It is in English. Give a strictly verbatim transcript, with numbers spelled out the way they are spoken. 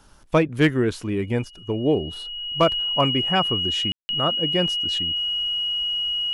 Fight vigorously against the wolves, but on behalf of the sheep, not against the sheep.